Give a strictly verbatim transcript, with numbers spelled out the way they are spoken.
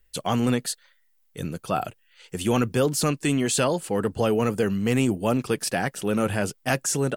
It's on Linux in the cloud. If you want to build something yourself or deploy one of their many one-click stacks, Linode has excellent